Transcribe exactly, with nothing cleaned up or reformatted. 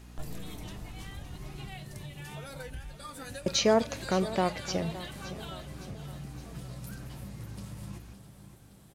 Чарт ВКонтакте.